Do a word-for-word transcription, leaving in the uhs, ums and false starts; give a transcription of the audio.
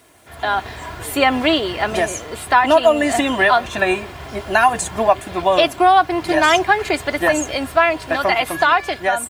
Uh, Siem Reap, I mean, yes. starting... Not only Siem Reap, uh, actually, it, now it's grew up to the world. It's grown up into yes. nine countries, but it's yes. inspiring to know that it started yes. from